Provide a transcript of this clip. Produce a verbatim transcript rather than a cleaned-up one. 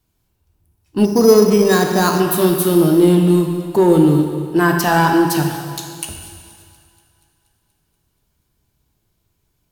Mkpụrụ obi na-ata ntụ ntụ nọ n'elu koonu na-achara nchara.